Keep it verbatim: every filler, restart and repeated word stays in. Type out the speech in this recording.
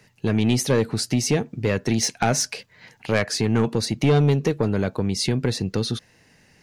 La ministra de Justicia, Beatriz Ask, reaccionó positivamente cuando la comisión presentó sus